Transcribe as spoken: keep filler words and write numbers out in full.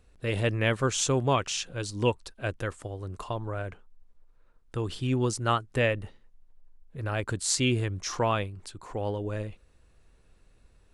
They had never so much as looked at their fallen comrade, though he was not dead, and I could see him trying to crawl away.